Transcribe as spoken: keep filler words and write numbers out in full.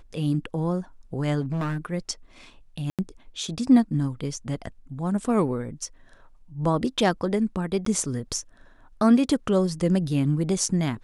ain't all," wailed Margaret, and she did not notice that at one of her words, Bobby chuckled and parted his lips, only to close them again with a snap.